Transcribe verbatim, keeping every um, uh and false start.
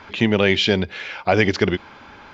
accumulation. I think it's going to be